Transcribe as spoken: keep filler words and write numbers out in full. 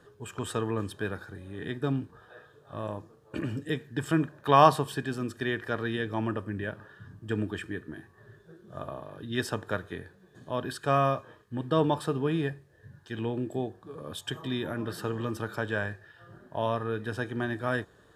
उसको सर्विलेंस पे रख रही है, एकदम एक different class of citizens create कर रही है government of India Jammu Kashmir में ये सब करके। और इसका मुद्दा और मकसद वही है कि लोगों को स्ट्रिक्टली अंडर सर्विलेंस रखा जाए। और जैसा कि मैंने कहा